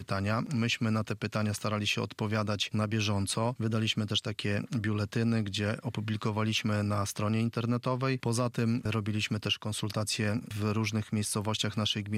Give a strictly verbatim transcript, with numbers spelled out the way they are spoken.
pytania. Myśmy na te pytania starali się odpowiadać na bieżąco. Wydaliśmy też takie biuletyny, gdzie opublikowaliśmy na stronie internetowej. Poza tym robiliśmy też konsultacje w różnych miejscowościach naszej gminy